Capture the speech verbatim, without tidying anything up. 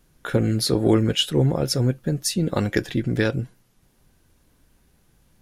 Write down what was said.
Können sowohl mit Strom als auch mit Benzin angetrieben werden.